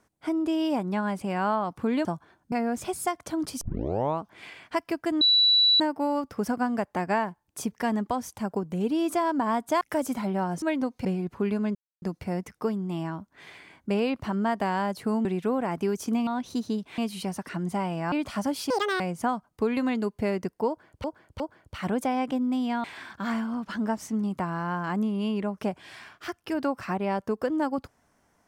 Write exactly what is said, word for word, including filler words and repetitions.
한디 안녕하세요. 볼륨 별 새싹 청취자. 학교 끝나고 도서관 갔다가 집 가는 버스 타고 내리자마자까지 달려와서 볼륨을 높여 매일 볼륨을 높여 듣고 있네요. 매일 밤마다 좋은 소리로 라디오 진행 히히 해주셔서 감사해요. 매일 다섯 시에서 볼륨을 높여 듣고 또, 또 바로 자야겠네요. 아유 반갑습니다. 아니 이렇게 학교도 가랴 또 끝나고